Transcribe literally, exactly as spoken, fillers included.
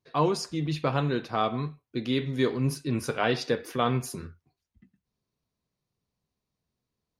ausgiebig behandelt haben, begeben wir uns ins Reich der Pflanzen.